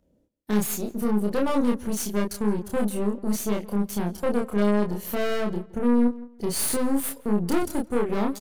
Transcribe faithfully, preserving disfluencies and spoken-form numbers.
Ainsi, vous ne vous demanderez plus si votre eau est trop dure ou si elle contient trop de chlore, de fer, de plomb, de soufre ou d'autres polluants